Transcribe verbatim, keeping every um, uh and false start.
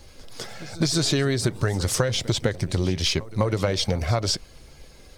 This is a series that brings a fresh perspective to leadership, motivation and how to